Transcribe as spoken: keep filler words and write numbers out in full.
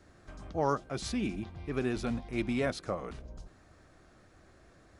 or a C if it is an A B S code.